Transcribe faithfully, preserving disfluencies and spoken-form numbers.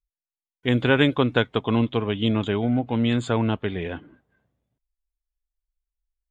Entrar en contacto con un torbellino de humo comienza una pelea.